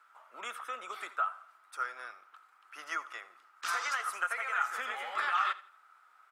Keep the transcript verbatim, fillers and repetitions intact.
우리 숙소에는 이것도 있다. 저희는 비디오 게임기. 세 개나 있습니다. 세 개나. 세 개나.